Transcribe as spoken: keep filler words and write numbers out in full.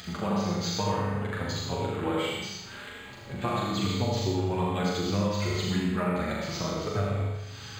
and quite so inspiring when it comes to public relations. In fact, it was responsible for one of the most disastrous rebranding exercises ever.